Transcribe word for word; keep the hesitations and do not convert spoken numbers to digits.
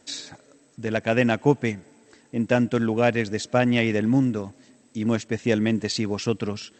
de la cadena COPE en tantos lugares de España y del mundo, y muy especialmente si vosotros